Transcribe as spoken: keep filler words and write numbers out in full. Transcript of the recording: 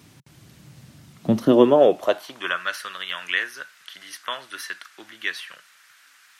Contrairement aux pratiques de la maçonnerie anglaise qui dispensent de cette obligation.